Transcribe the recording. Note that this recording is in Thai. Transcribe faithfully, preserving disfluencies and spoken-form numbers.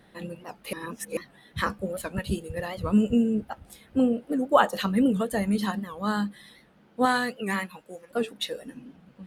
การมึงแบบ หากูสักนาทีหนึ่งก็ได้แต่ว่ามึงอืมแบบมึงไม่รู้กูอาจจะทำให้มึงเข้าใจไม่ชัดนะว่าว่างานของกูมันก็ฉุกเฉินอะ